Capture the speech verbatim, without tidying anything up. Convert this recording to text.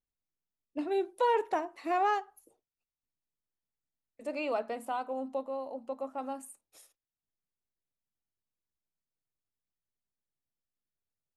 No me importa, jamás. Siento que igual pensaba como un poco, un poco jamás.